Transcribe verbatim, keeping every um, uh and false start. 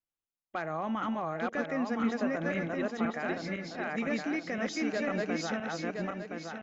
Però, home, amor, tu que tens amistat amb ell, digues-li que no siga tan pesat.